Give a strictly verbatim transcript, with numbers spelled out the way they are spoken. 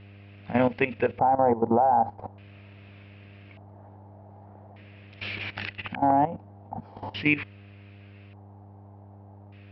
I don't think the primary would last. Alright. See.